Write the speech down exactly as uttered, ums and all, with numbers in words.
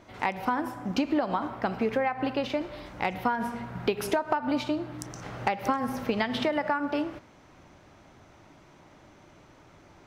Advanced Diploma Computer Application, Advanced Desktop Publishing, Advanced Financial Accounting,